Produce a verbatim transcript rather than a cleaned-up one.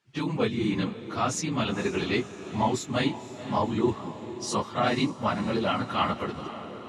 ഏറ്റവും വലിയ ഇനം ഖാസി മലനിരകളിലെ മൗസ്മൈ, മൗലൂഹ്, സൊഹ്റാരിൻ വനങ്ങളിലാണ് കാണപ്പെടുന്നത്.